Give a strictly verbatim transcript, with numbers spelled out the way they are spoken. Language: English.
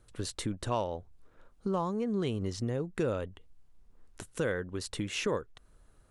was too tall. Long and lean is no good. The third was too short.